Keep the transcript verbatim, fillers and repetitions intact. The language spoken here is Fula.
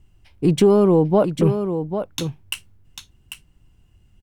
Ijoro boɗɗum.